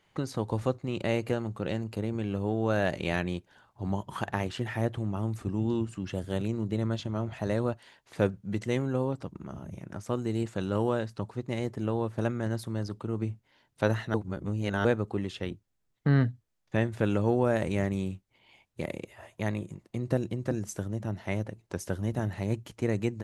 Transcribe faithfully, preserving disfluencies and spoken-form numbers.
ممكن استوقفتني آية كده من القرآن الكريم اللي هو يعني هم عايشين حياتهم معاهم فلوس وشغالين والدنيا ماشية معاهم حلاوة. فبتلاقيهم اللي هو طب ما يعني أصلي ليه؟ فاللي هو استوقفتني آية اللي هو فلما نسوا ما ذكروا به فتحنا وهي أبواب كل شيء. امم. فاهم؟ فاللي هو يعني يعني يعني انت ال- انت اللي استغنيت عن حياتك، انت استغنيت عن حاجات كتيرة جدا.